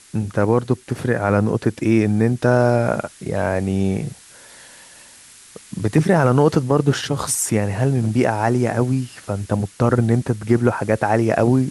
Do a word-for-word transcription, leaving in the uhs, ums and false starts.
انت برضو بتفرق على نقطة ايه ان انت يعني بتفرق على نقطة برضو الشخص، يعني هل من بيئة عالية قوي فانت مضطر ان انت تجيب له حاجات عالية قوي،